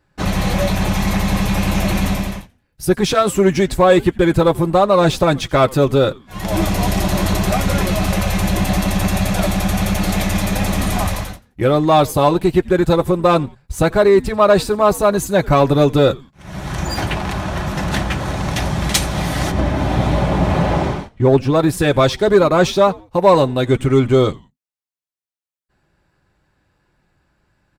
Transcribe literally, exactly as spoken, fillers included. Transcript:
Sıkışan sürücü itfaiye ekipleri tarafından araçtan çıkartıldı. Yaralılar sağlık ekipleri tarafından Sakarya Eğitim Araştırma Hastanesi'ne kaldırıldı. Yolcular ise başka bir araçla havaalanına götürüldü.